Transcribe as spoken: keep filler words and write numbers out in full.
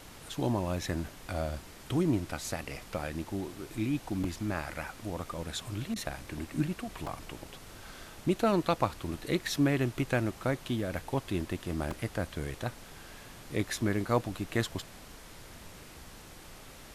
suomalaisen ää, toimintasäde tai niin kuin liikkumismäärä vuorokaudessa on lisääntynyt, yli tuplaantunut. Mitä on tapahtunut? Eikö meidän pitänyt kaikki jäädä kotiin tekemään etätöitä? Eikö meidän kaupunkikeskus